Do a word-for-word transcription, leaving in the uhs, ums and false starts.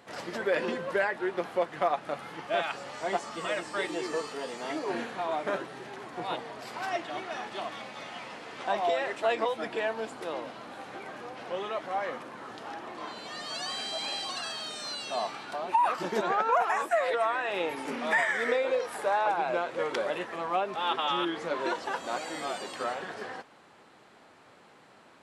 Look at that, he backed right the fuck off. Yeah. I'm afraid this hook's ready, man. However. Come on. Jump, jump. I can't, oh, like, hold the camera still. Pull it up higher. Oh, fuck. I was trying. Uh, you made it sad. I did not know that. Ready for the run? Uh-huh. The Jews have it. Not doing it, they cry.